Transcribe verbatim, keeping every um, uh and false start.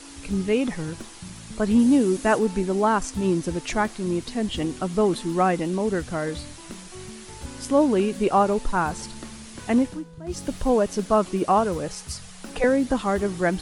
conveyed her, but he knew that would be the last means of attracting the attention of those who ride in motor cars. Slowly the auto passed, and if we place the poets above the autoists, carried the heart of Rem